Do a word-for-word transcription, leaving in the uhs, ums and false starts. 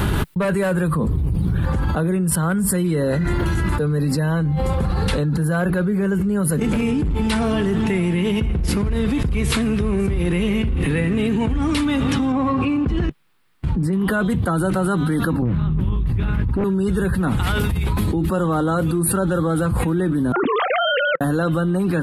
बात याद रखो, अगर इंसान सही है तो मेरी जान इंतजार कभी गलत नहीं हो सकती। नाल तेरे सोने विकी संगू मेरे रहने होना में थो। जिनका भी ताजा ताजा ब्रेकअप हो तो उम्मीद रखना ऊपर वाला दूसरा दरवाजा खोले बिना पहला बंद नहीं कर